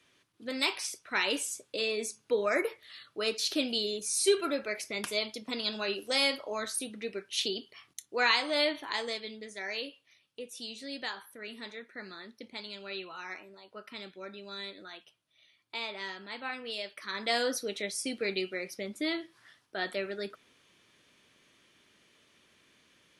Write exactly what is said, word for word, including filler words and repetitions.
The next price is board, which can be super duper expensive depending on where you live, or super duper cheap. Where I live, I live in Missouri. It's usually about three hundred dollars per month depending on where you are and like what kind of board you want. Like at uh, my barn we have condos, which are super duper expensive, but they're really cool.